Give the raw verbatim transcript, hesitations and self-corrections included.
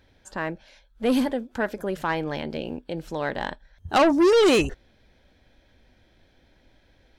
time, they had a perfectly fine landing in Florida. Oh, really?